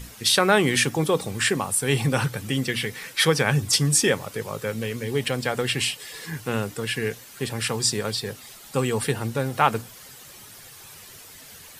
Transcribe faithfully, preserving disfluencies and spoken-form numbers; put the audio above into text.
相当于是工作同事嘛，所以呢，肯定就是说起来很亲切嘛，对吧？对，每每位专家都是，嗯、呃，都是非常熟悉，而且都有非常大的